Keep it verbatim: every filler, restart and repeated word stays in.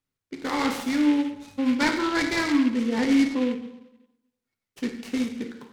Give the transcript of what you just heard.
because you will never again be able to keep it